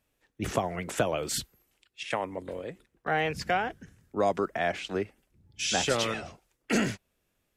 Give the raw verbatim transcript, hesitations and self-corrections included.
the following fellows: Sean Malloy, Ryan Scott, Robert Ashley, Max Sean,